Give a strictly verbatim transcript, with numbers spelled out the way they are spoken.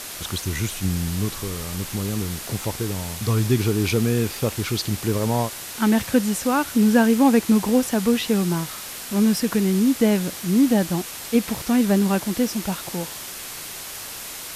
Parce que c'était juste une autre, un autre moyen de me conforter dans, dans l'idée que j'allais jamais faire quelque chose qui me plaît vraiment. Un mercredi soir, nous arrivons avec nos gros sabots chez Omar. On ne se connaît ni d'Ève ni d'Adam, et pourtant il va nous raconter son parcours.